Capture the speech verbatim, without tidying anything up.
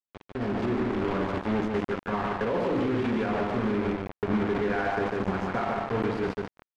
and gives you the use your car. It also gives you the opportunity for you to get access to my stock purchases